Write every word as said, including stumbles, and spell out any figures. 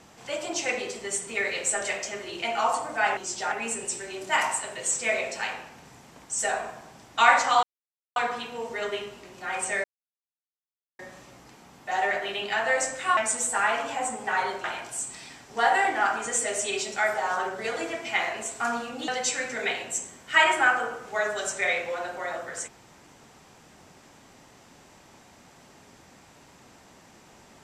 They contribute to this theory of subjectivity and also provide these reasons for the effects of this stereotype. So, are taller people really nicer, better at leading others? Probably. Society has united minds. Whether or not these associations are valid really depends on the unique. The truth remains. Height is not the worthless variable in the formula for success.